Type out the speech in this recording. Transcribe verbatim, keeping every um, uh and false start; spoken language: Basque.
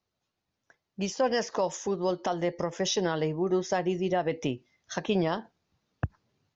Gizonezko futbol talde profesionalei buruz ari dira beti, jakina.